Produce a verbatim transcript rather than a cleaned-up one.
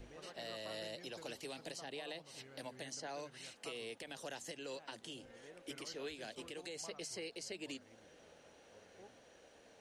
eh, y los colectivos empresariales hemos pensado que, que mejor hacerlo aquí y que se oiga, y creo que ese, ese, ese grito